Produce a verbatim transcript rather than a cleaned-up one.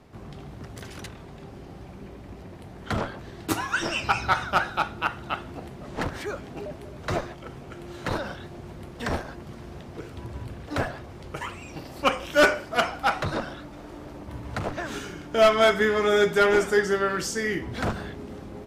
That might be one of the dumbest things I've ever seen.